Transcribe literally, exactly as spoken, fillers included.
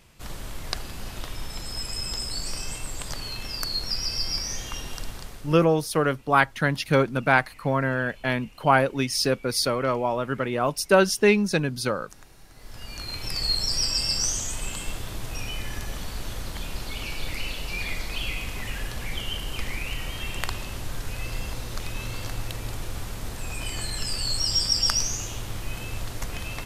Little sort of black trench coat in the back corner and quietly sip a soda while everybody else does things and observe.